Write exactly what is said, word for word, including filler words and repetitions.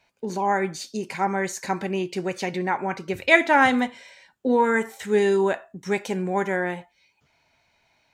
large e-commerce company to which I do not want to give airtime, or through brick and mortar.